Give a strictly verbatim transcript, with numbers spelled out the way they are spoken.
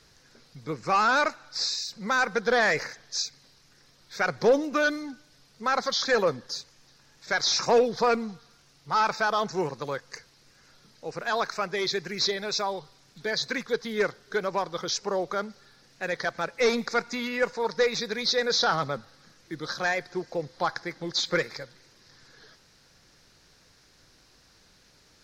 Bewaard, maar bedreigd. Verbonden, maar verschillend. Verschoven, maar verantwoordelijk. Over elk van deze drie zinnen zal best drie kwartier kunnen worden gesproken. En ik heb maar één kwartier voor deze drie zinnen samen. U begrijpt hoe compact ik moet spreken.